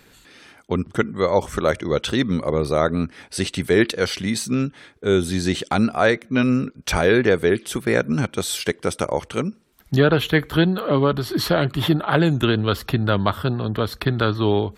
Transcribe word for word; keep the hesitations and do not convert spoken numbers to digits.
Und könnten wir auch vielleicht übertrieben, aber sagen, sich die Welt erschließen, äh, sie sich aneignen, Teil der Welt zu werden? Hat das, steckt das da auch drin? Ja, das steckt drin, aber das ist ja eigentlich in allem drin, was Kinder machen und was Kinder so